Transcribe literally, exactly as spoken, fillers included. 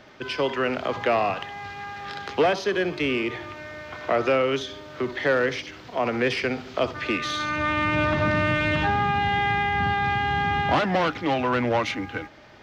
the children of God. Blessed indeed are those who perished on a mission of peace. I'm Mark Knoller in Washington.